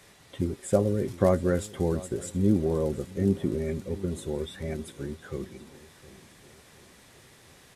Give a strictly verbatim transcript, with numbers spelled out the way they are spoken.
to accelerate progress towards this new world of end-to-end open-source hands-free coding.